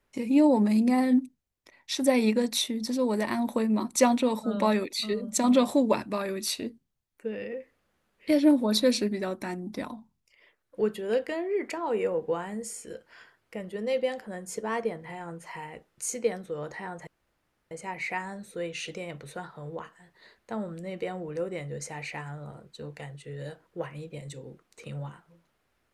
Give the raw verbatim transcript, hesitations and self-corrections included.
对，因为我们应该是在一个区，就是我在安徽嘛，江浙沪包嗯邮区，江浙嗯嗯，沪皖包邮区，对，夜生活确实比较单调。我觉得跟日照也有关系，感觉那边可能七八点太阳才七点左右太阳才下山，所以十点也不算很晚。但我们那边五六点就下山了，就感觉晚一点就挺晚了。